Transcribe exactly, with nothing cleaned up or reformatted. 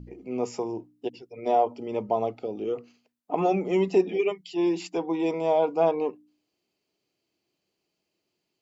Nasıl yaşadım, ne yaptım yine bana kalıyor. Ama um- ümit ediyorum ki işte bu yeni yerde hani